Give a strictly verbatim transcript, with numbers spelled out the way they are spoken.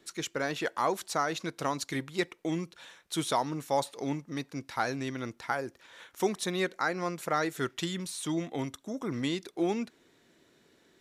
Gespräche aufzeichnet, transkribiert und zusammenfasst und mit den Teilnehmenden teilt. Funktioniert einwandfrei für Teams, Zoom und Google Meet und